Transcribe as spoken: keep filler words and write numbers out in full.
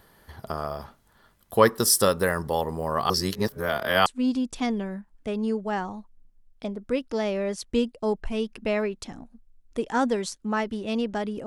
Uh, quite the stud there in Baltimore. I was eating it. Yeah, yeah. Really tender, they knew well, and the Bricklayers' big opaque baritone. The others might be anybody